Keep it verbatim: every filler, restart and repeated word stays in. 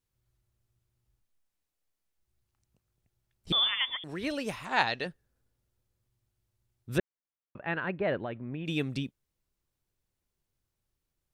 He really had the, and I get it, like medium deep